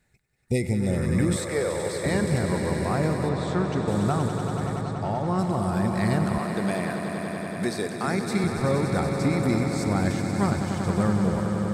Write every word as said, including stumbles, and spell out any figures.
They can learn new skills and have a reliable, searchable knowledge base, all online and on demand. Visit itpro dot t v slash crunch to learn more.